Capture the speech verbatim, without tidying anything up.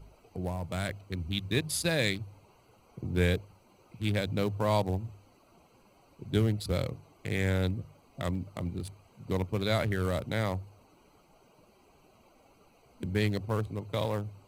a while back, and he did say that he had no problem doing so. And I'm I'm just going to put it out here right now. Being a person of color,